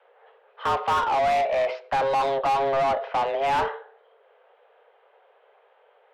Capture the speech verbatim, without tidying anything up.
How far away is the Long Gong Road from here?